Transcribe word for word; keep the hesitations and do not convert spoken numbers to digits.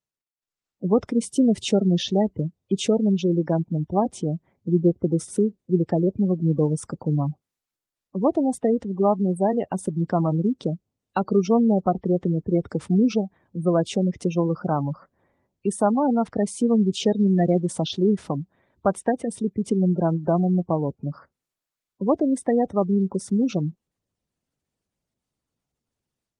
Вот Кристина в черной шляпе и черном же элегантном платье ведет под усы великолепного гнедого скакуна. Вот она стоит в главной зале особняка Манрике, окруженная портретами предков мужа в золоченых тяжелых рамах. И сама она в красивом вечернем наряде со шлейфом, под стать ослепительным гранд-дамам на полотнах. Вот они стоят в обнимку с мужем,